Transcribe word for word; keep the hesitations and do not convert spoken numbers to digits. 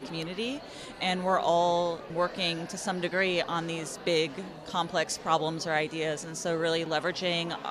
community, and we're all working to some degree on these big, complex problems or ideas, and so really leveraging